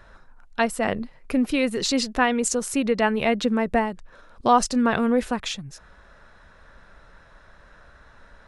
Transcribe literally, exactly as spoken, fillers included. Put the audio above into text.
I said, confused that she should find me still seated on the edge of my bed, lost in my own reflections.